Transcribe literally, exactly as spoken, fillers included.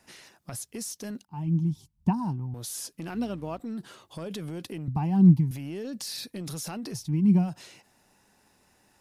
Was ist denn eigentlich da los? In anderen Worten, heute wird in Bayern gewählt. Interessant ist weniger,